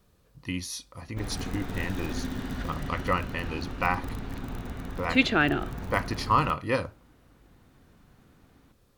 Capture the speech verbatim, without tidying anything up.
these, I think it's two pandas, uh, like giant pandas, back, back to China. Back to China, yeah.